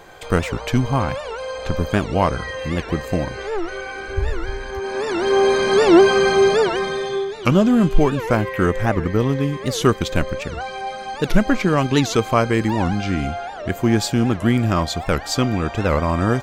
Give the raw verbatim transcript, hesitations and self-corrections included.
pressure too high to prevent water in liquid form. Another important factor of habitability is surface temperature. The temperature on Gliese five eighty-one G, if we assume a greenhouse effect similar to that on Earth,